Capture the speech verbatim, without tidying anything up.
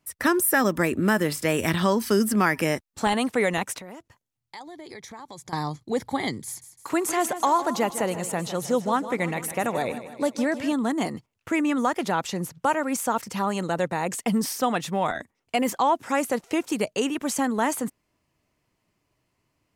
Come celebrate Mother's Day at Whole Foods Market. Planning for your next trip? Elevate your travel style with Quince. Quince has all the jet-setting essentials you'll want for your next getaway, like European linen, premium luggage options, buttery soft Italian leather bags, and so much more. And is all priced at fifty to eighty percent less than...